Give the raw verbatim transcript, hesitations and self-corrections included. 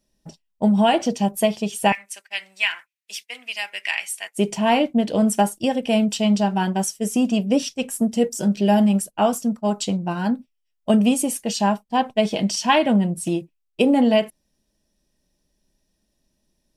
um heute tatsächlich sagen zu können, ja, ich bin wieder begeistert. Sie teilt mit uns, was ihre Gamechanger waren, was für sie die wichtigsten Tipps und Learnings aus dem Coaching waren und wie sie es geschafft hat, welche Entscheidungen sie in den letzten